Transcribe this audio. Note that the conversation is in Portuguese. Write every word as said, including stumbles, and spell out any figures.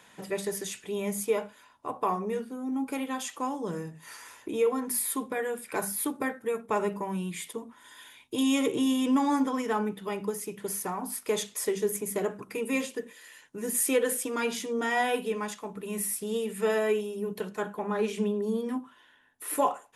tiveste essa experiência, opa, o miúdo não quer ir à escola. E eu ando super, a ficar super preocupada com isto e, e não ando a lidar muito bem com a situação, se queres que te seja sincera, porque em vez de, de ser assim mais meiga e mais compreensiva e o tratar com mais miminho, fo-